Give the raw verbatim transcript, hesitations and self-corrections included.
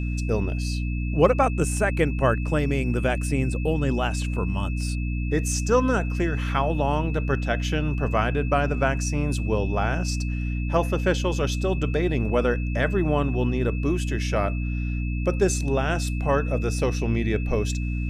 illness. What about the second part, claiming the vaccines only last for months? It's still not clear how long the protection provided by the vaccines will last. Health officials are still debating whether everyone will need a booster shot. But this last part of the social media post